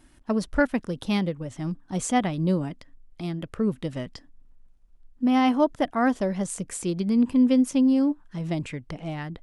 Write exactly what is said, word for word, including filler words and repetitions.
I was perfectly candid with him. I said I knew it, and approved of it. "May I hope that Arthur has succeeded in convincing you?" I ventured to add.